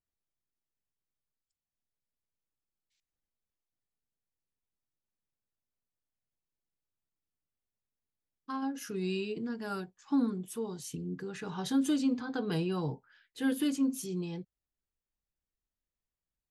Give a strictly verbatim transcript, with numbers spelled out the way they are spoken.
他属于那个创作型歌手，好像最近他都没有，就是最近几年